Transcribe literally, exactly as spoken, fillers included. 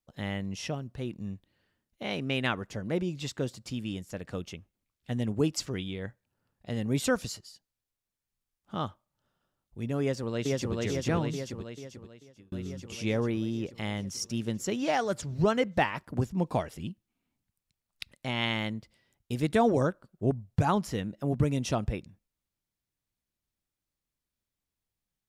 and Sean Payton, eh, he may not return. Maybe he just goes to T V instead of coaching and then waits for a year and then resurfaces. Huh. We know he has a relationship with Jerry Jones. Jerry and Steven say, yeah, let's run it back with McCarthy. And if it don't work, we'll bounce him and we'll bring in Sean Payton.